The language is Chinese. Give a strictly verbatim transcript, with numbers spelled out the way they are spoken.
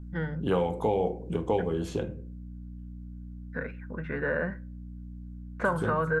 嗯，有够有够危险。对，我觉得这种时候的